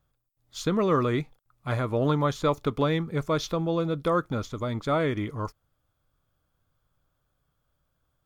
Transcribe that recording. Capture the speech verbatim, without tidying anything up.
Similarly, I have only myself to blame if I stumble in the darkness of anxiety or